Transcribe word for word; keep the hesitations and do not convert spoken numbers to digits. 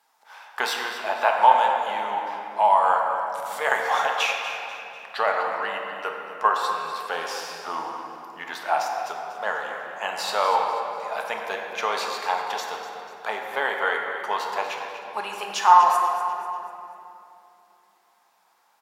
Because at that moment, you are very much trying to read the person's face who you just asked to marry you. And so I think the choice is kind of just to pay very, very close attention. What do you think Charles